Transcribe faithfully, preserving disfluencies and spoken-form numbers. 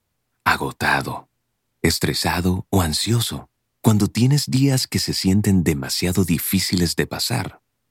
agotado, estresado o ansioso, cuando tienes días que se sienten demasiado difíciles de pasar,